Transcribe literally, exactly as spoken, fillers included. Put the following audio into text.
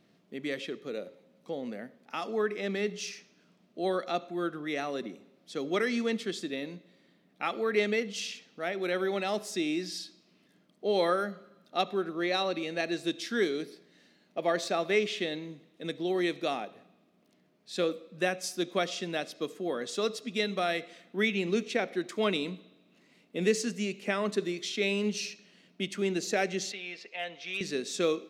Maybe I should put a colon there. Outward image or upward reality. So what are you interested in? Outward image, right? What everyone else sees, or upward reality, and that is the truth of our salvation and the glory of God. So that's the question that's before us. So let's begin by reading Luke chapter twenty. And this is the account of the exchange between the Sadducees and Jesus. So